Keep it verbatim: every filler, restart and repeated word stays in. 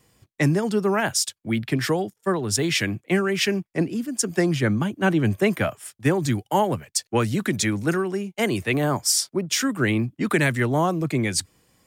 And they'll do the rest. Weed control, fertilization, aeration, and even some things you might not even think of. They'll do all of it, while you can do literally anything else. With TruGreen, you can have your lawn looking as